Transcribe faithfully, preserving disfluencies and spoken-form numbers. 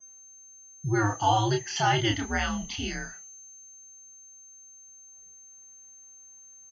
We're all excited around here.